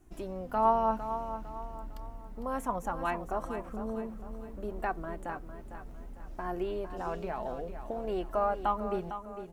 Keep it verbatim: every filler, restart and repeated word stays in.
จริงก็เมื่อสองสามวันก็คือเพิ่งบินกลับมาจากปารีสแล้วเดี๋ยวพรุ่งนี้ก็ต้องบิน